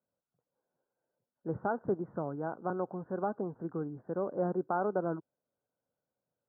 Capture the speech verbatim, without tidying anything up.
Le salse di soia vanno conservate in frigorifero e al riparo dalla luce.